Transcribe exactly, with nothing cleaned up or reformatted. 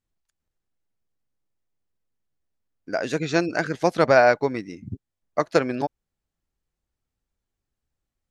لأ جاكي شان آخر فترة بقى كوميدي، أكتر من إن هو